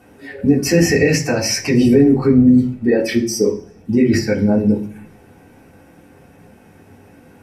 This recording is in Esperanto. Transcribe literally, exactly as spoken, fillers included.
Necese estas, ke vi venu kun mi, Beatrico, diris Fernando.